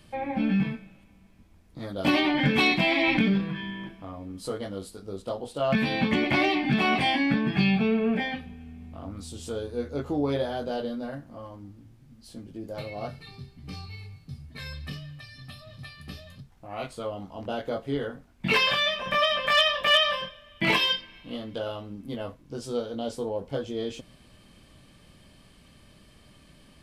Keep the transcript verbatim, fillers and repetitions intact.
And uh, um, so again, those those double stuff. Um, it's just a, a cool way to add that in there. Um, seem to do that a lot. All right, so I'm I'm back up here. And, um, you know, this is a nice little arpeggiation.